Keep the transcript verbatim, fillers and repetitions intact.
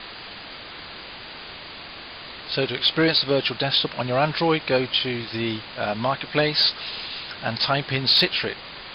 So to experience the virtual desktop on your Android, go to the uh, marketplace and type in Citrix.